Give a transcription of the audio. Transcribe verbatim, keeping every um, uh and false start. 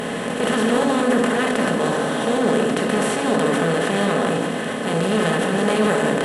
It was no longer practicable wholly to conceal them from the family, and even from the neighborhood.